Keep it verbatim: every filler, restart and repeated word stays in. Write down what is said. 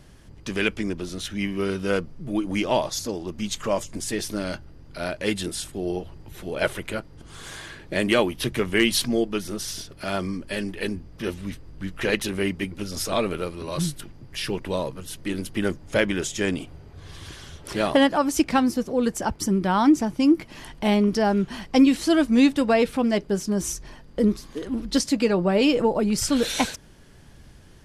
developing the business, we were the we, we are still the Beechcraft and Cessna uh, agents for for Africa. And yeah, we took a very small business, um, and and we've we've created a very big business out of it over the last mm. short while. But it's been it's been a fabulous journey. Yeah, and it obviously comes with all its ups and downs, I think. And um, and you've sort of moved away from that business, and just to get away, or are you still at